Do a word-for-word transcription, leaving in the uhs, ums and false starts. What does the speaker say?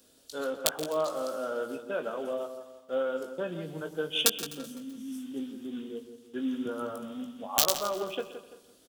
فهو رسالة. وثانيا هناك شتم للمعارضة وشتم